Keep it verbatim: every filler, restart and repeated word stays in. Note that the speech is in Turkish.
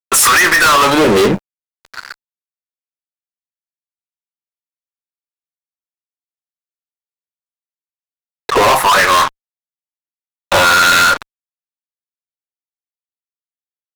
Soruyu bir daha alabilir miyim? Tuhaf hayvan. Ee,